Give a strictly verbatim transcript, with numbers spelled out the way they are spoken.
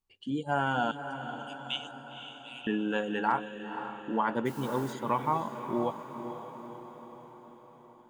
فيها لل للعقل وعجبتني أوي الصراحة و